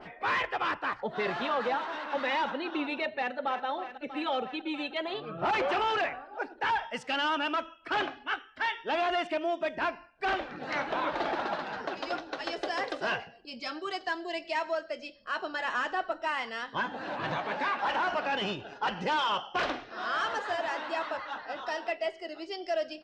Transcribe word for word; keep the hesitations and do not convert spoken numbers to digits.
पैर दबाता। ओ फिर क्या हो गया? ओ मैं अपनी बीवी के पैर दबाता हूँ, किसी और की बीवी के नहीं। इसका नाम है मक्खन। मक्खन लगा दे इसके मुंह पे ढक्कन। अयो सर, सर ये जम्बूरे तंबूरे क्या बोलते जी? आप हमारा आधा पक्का है ना? हा? आधा पक्का? आधा पक्का नहीं, अध्यापक। हाँ सर, अध्यापक। कल का टेस्ट का रिवीजन करो जी।